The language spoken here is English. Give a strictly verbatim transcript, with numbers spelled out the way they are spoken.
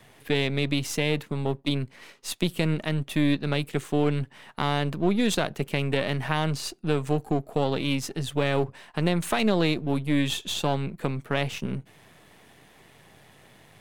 uh, maybe said when we've been speaking into the microphone, and we'll use that to kind of enhance the vocal qualities as well. And then finally we'll use some compression.